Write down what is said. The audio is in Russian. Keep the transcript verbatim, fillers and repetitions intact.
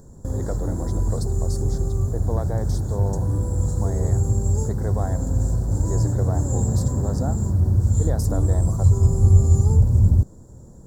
или который можно просто послушать, предполагает, что мы прикрываем или закрываем полностью глаза или оставляем их открытыми.